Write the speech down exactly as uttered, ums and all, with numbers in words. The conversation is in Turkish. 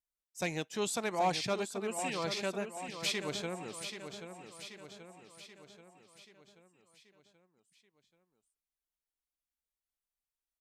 Sen yatıyorsan hep aşağıda kalıyorsun ya, aşağıda bir şey başaramıyorsun. Bir şey başaramıyorsun. Bir şey başaramıyorsun. Bir şey başaramıyorsun. Bir şey başaramıyorsun. Bir şey başaramıyorsun. Bir şey başaramıyorsun.